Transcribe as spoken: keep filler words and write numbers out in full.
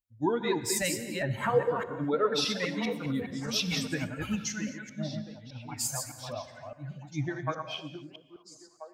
worthy of the saint, and help her in whatever she may need from you. For she has been a patron of myself as well. Do you hear her?